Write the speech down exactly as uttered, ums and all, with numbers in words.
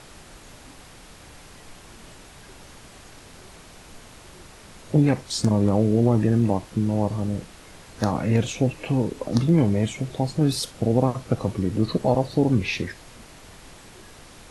O yapmışsın abi ya. O olay benim de aklımda var hani. Ya Airsoft'u bilmiyorum. Airsoft aslında bir spor olarak da kabul ediyor. Çok ara form bir şey.